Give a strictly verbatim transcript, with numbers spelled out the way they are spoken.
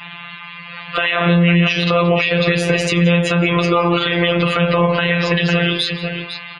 Проявленное чувство общей ответственности является одним из главных элементов этого проекта резолюции.